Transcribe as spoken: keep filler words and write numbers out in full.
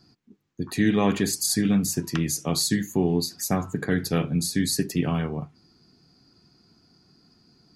The two largest Siouxland cities are Sioux Falls, South Dakota and Sioux City, Iowa.